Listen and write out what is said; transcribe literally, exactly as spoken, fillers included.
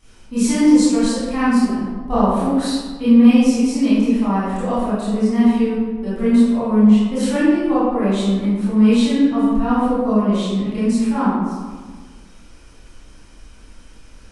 He sent his trusted counsellor, Paul Fuchs, in May sixteen eighty-five to offer to his nephew, the Prince of Orange, his friendly cooperation in the formation of a powerful coalition against France.